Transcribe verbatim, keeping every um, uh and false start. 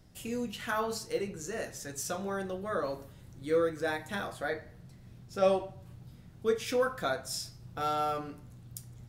huge house, it exists. It's somewhere in the world, your exact house, right? So with shortcuts, um,